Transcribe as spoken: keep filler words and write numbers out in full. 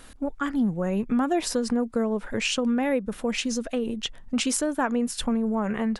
Well, anyway, Mother says no girl of hers she'll marry before she's of age, and she says that means twenty-one, and